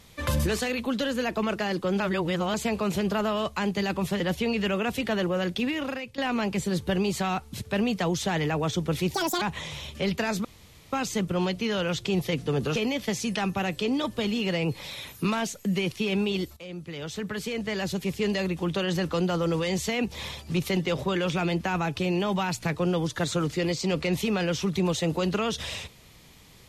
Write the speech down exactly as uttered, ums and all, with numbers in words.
Los agricultores de la comarca del Condado Úbeda se han concentrado ante la Confederación Hidrográfica del Guadalquivir y reclaman que se les permisa, permita usar el agua superficial, el trasvase prometido de los quince hectómetros que necesitan para que no peligren más de cien mil empleos. El presidente de la Asociación de Agricultores del Condado Nubense, Vicente Ojuelos, lamentaba que no basta con no buscar soluciones, sino que encima en los últimos encuentros